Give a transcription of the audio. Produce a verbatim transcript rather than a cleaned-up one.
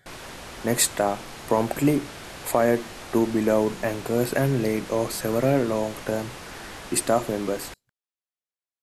Nexstar promptly fired two beloved anchors and laid off several long-term staff members.